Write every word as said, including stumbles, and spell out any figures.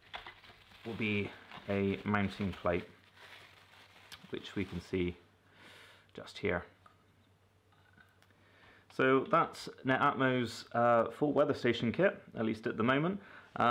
will be a mounting plate, which we can see just here. So that's Netatmo's uh, full weather station kit, at least at the moment.